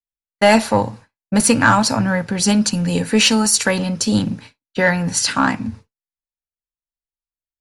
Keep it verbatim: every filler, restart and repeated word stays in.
therefore missing out on representing the official Australian team during this time.